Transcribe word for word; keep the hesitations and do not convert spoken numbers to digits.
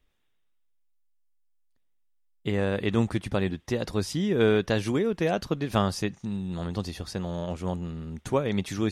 Et, euh, et donc tu parlais de théâtre aussi. Euh, t'as joué au théâtre? Enfin, c'est en même temps t'es sur scène en, en jouant toi, mais tu joues